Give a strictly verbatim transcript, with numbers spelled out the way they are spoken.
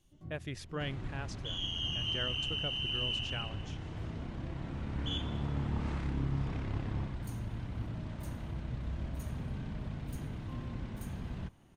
Effie sprang past them, and Darrow took up the girl's challenge.